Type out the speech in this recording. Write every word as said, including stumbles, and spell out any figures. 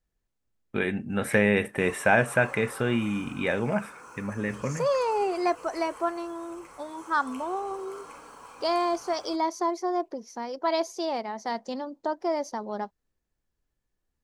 Eh, no sé, este, salsa, queso y, y algo más. ¿Qué más le Sí, ponen? le, po- le ponen un jamón, queso y la salsa de pizza. Y pareciera, o sea, tiene un toque de sabor.